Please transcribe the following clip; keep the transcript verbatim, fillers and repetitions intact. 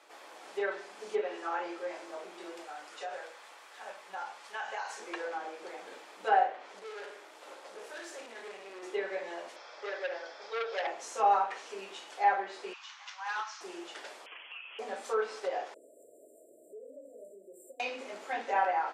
they're given an audiogram and they'll be doing it on each other. Kind of not, not that severe an audiogram. But the first thing they're going to do is they're going to they're going to look at soft speech, average speech, and loud speech in the first fit. And print that out.